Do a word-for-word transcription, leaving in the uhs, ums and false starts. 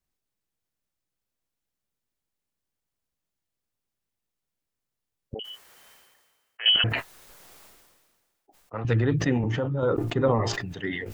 أنا تجربتي مشابهة كده مع اسكندرية.